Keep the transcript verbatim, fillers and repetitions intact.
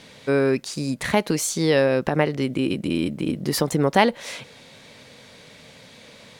euh, qui traite aussi euh, pas mal des, des, des, des, de santé mentale.